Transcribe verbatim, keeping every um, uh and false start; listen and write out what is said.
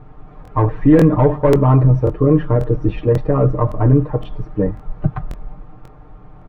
Auf vielen aufrollbaren Tastaturen schreibt es sich schlechter als auf einem Touchdisplay.